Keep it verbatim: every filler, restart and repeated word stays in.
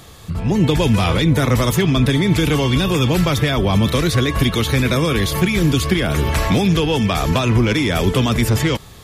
Mundo Bomba, venta, reparación, mantenimiento y rebobinado de bombas de agua, motores eléctricos, generadores, frío industrial. Mundo Bomba, valvulería, automatización.